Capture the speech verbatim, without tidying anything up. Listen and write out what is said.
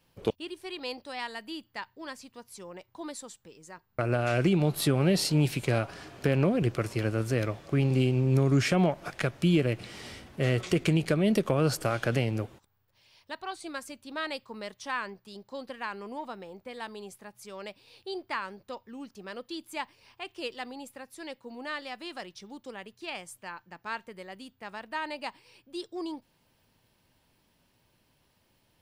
Il riferimento è alla ditta, una situazione come sospesa. La rimozione significa per noi ripartire da zero, quindi non riusciamo a capire eh, tecnicamente cosa sta accadendo. La prossima settimana i commercianti incontreranno nuovamente l'amministrazione. Intanto l'ultima notizia è che l'amministrazione comunale aveva ricevuto la richiesta da parte della ditta Vardanega di un incontro